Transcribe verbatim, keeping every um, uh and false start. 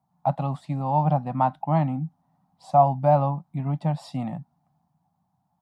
Ha traducido obras de Matt Groening, Saul Bellow y Richard Sennett.